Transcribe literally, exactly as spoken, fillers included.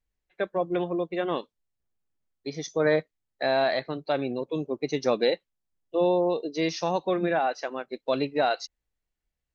একটা প্রবলেম হলো কি জানো, বিশেষ করে আহ, এখন তো আমি নতুন ঢুকেছি জবে। তো যে সহকর্মীরা আছে, আমার যে কলিগরা আছে,